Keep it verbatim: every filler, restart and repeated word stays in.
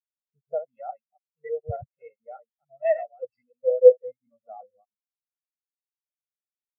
Tuttavia, i Leoparteria non era un progenitore del dino giallo.